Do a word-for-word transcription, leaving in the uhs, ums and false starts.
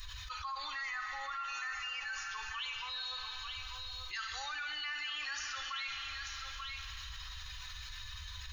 يقول الذين استضعفوا